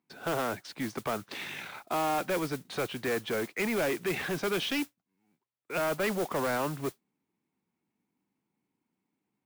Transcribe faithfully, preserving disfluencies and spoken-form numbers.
Excuse the pun. Uh, that was a, such a dad joke. Anyway, the, so the sheep, uh, they walk around with